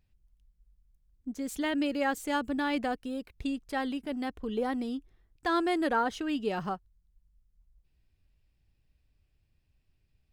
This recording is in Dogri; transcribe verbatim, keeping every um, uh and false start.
जिसलै मेरे आसेआ बनाए दा केक ठीक चाल्ली कन्नै फुल्लेआ नेईं तां में निराश होई गेआ हा।